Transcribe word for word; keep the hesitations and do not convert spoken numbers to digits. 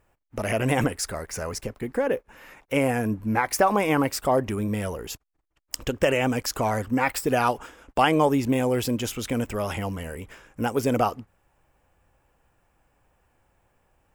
but I had an Amex card because I always kept good credit, and maxed out my Amex card doing mailers. Took that Amex card, maxed it out, buying all these mailers, and just was going to throw a Hail Mary. And that was in about